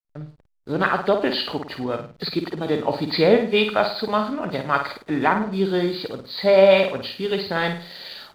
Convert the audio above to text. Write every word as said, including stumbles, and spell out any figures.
so eine Art Doppelstruktur. Es gibt immer den offiziellen Weg, was zu machen, und der mag langwierig und zäh und schwierig sein.